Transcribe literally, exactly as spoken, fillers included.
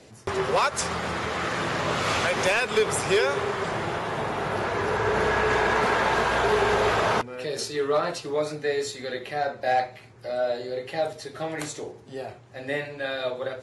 What? My dad lives here? Okay, so you're right, he wasn't there, so you got a cab back, uh, you got a cab to Comedy Store. Yeah. And then uh, what happened?